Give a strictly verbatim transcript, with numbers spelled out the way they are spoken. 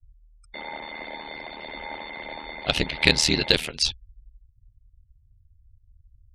I think you can see the difference.